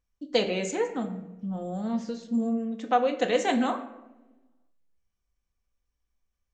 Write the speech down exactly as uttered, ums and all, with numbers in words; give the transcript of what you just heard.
¿Intereses? No, no, eso es mu- mucho pago de intereses, ¿no?